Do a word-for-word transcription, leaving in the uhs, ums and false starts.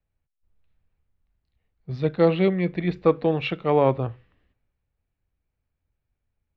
закажи мне триста тонн шоколада